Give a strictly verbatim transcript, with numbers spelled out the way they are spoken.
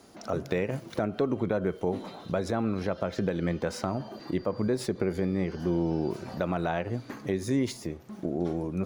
altera. Portanto, todo o cuidado é pouco. Baseamos-nos a partir da alimentação e para poder se prevenir do, da malária, existe o, no